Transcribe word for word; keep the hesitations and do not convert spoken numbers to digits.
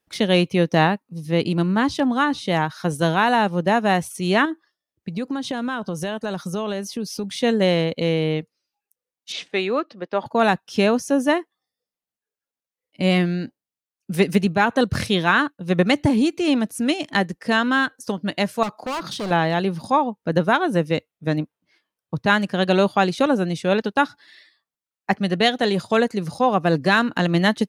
כשראיתי אותה, והיא ממש אמרה שהחזרה לעבודה והעשייה, בדיוק מה שאמרת, עוזרת לה לחזור לאיזשהו סוג של אה, אה, שפיות, בתוך כל הכאוס הזה, אה, ו- ודיברת על בחירה, ובאמת תהיתי עם עצמי, עד כמה, זאת אומרת, מאיפה הכוח שלה היה לבחור בדבר הזה, ו- ואני, אותה אני כרגע לא יכולה לשאול, אז אני שואלת אותך, את מדברת על יכולת לבחור, אבל גם על מנת